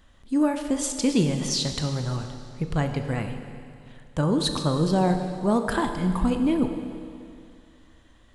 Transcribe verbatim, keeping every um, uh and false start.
"You are fastidious, Chateau Renaud," replied Debray. "Those clothes are well cut and quite new."